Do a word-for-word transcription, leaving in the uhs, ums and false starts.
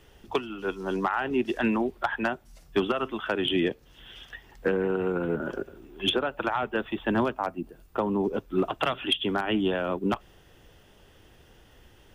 كل المعاني، لأنه احنا في وزارة الخارجية جرت العادة في سنوات عديدة كونه الأطراف الاجتماعية